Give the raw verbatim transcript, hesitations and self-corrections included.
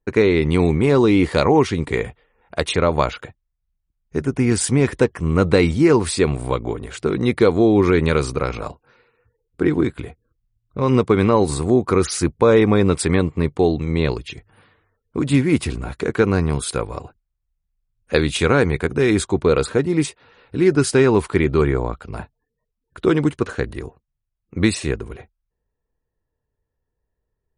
такая неумелая и хорошенькая, очаровашка. Этот ее смех так надоел всем в вагоне, что никого уже не раздражал. Привыкли. Он напоминал звук рассыпаемой на цементный пол мелочи. Удивительно, как она не уставала. А вечерами, когда из купе расходились, Лида стояла в коридоре у окна. Кто-нибудь подходил. Беседовали.